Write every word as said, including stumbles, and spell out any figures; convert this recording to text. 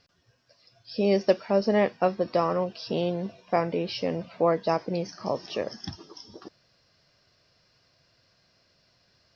He is the president of the Donald Keen Foundation for Japanese Culture.